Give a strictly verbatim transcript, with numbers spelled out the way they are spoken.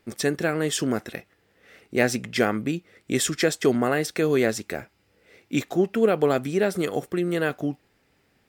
v centrálnej Sumatre. Jazyk Jambi je súčasťou malajského jazyka. Ich kultúra bola výrazne ovplyvnená